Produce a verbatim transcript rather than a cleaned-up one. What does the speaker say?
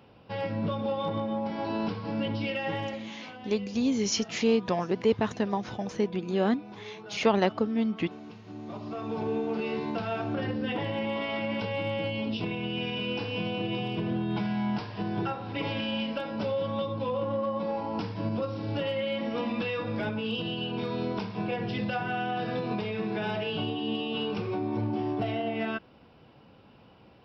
L'église est située dans le département français de l'Yonne, sur la commune du